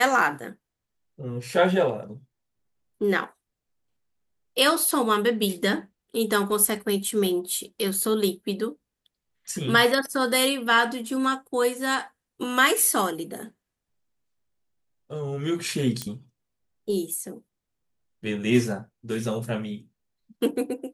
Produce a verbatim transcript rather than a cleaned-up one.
gelada. Um chá gelado. Não. Eu sou uma bebida, então, consequentemente, eu sou líquido, Sim. mas eu sou derivado de uma coisa mais sólida. Um milkshake. Isso. Beleza. Dois a um pra mim.